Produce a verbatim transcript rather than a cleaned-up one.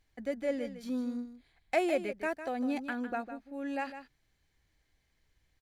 Dede le dzĩe eye ɖeka tɔ nye aŋgba ƒuƒu la.